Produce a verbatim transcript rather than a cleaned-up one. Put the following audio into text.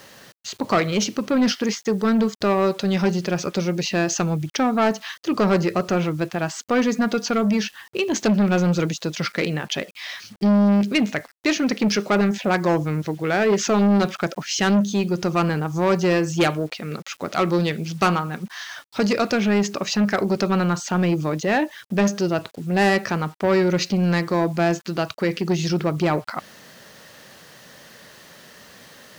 spokojnie. Jeśli popełniasz któryś z tych błędów, to, to nie chodzi teraz o to, żeby się samobiczować, tylko chodzi o to, żeby teraz spojrzeć na to, co robisz i następnym razem zrobić to troszkę inaczej. Mm, więc tak, pierwszym takim przykładem flagowym w ogóle są na przykład owsianki gotowane na wodzie z jabłkiem na przykład, albo nie wiem, z bananem. Chodzi o to, że jest to owsianka ugotowana na samej wodzie, bez dodatku mleka, napoju roślinnego, bez dodatku jakiegoś źródła białka.